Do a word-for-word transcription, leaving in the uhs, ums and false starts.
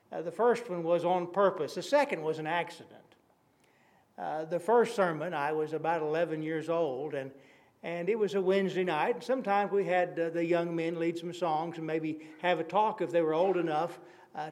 Uh, the first one was on purpose. The second was an accident. Uh, the first sermon, I was about eleven years old, and and it was a Wednesday night. And sometimes we had uh, the young men lead some songs and maybe have a talk if they were old enough uh,